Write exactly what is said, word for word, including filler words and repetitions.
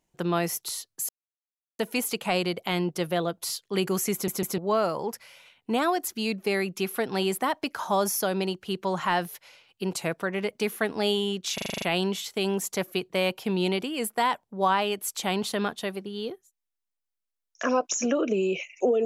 the most sophisticated and developed legal systems in the world, now it's viewed very differently. Is that because so many people have interpreted it differently, changed things to fit their community? Is that why it's changed so much over the years? Absolutely. When